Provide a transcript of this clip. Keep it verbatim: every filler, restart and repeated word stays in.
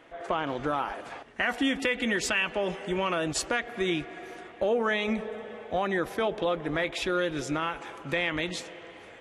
final drive. After you've taken your sample, you want to inspect the O-ring on your fill plug to make sure it is not damaged.